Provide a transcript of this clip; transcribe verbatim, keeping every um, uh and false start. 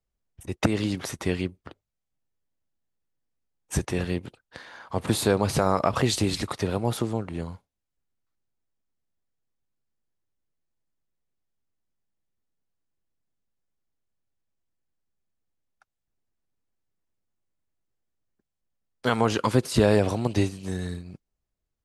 C'est terrible, c'est terrible, c'est terrible. En plus, euh, moi, c'est un... Après, je l'ai- je l'écoutais vraiment souvent, lui, hein. Ah, moi, je- en fait, il y a, il y a vraiment des,